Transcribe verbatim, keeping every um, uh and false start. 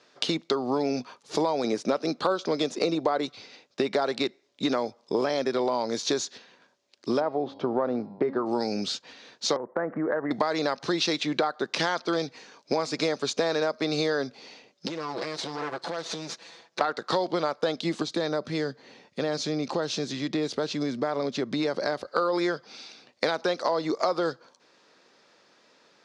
keep the room flowing. It's nothing personal against anybody. They got to get, you know, landed along. It's just levels to running bigger rooms. So thank you, everybody, and I appreciate you, Doctor Catherine, once again for standing up in here and, you know, answering whatever questions. Doctor Copeland, I thank you for standing up here and answering any questions that you did, especially when you was battling with your B F F earlier. And I thank all you other